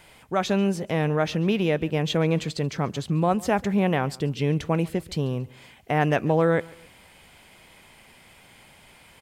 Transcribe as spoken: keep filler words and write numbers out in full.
Russians and Russian media began showing interest in Trump just months after he announced in June twenty fifteen and that Mueller